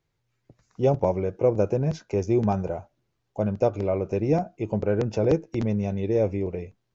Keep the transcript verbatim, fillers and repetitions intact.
Hi ha un poble prop d'Atenes que es diu Mandra. Quan em toqui la loteria, hi compraré un xalet i me n'hi aniré a viure-hi.